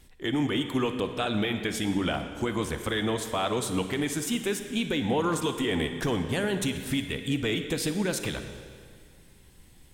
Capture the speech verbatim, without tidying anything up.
En un vehículo totalmente singular. Juegos de frenos, faros, lo que necesites, eBay Motors lo tiene. Con Guaranteed Fit de eBay te aseguras que la